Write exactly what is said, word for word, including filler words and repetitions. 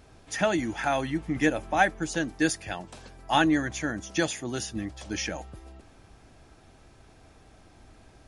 tell you how you can get a five percent discount on your insurance just for listening to the show.